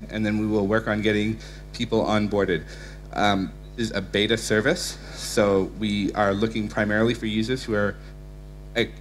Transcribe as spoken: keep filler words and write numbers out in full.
and then we will work on getting people onboarded. Um, this is a beta service, so we are looking primarily for users who are